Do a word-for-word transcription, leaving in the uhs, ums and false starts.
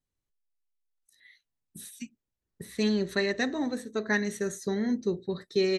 Si- Sim, foi até bom você tocar nesse assunto, porque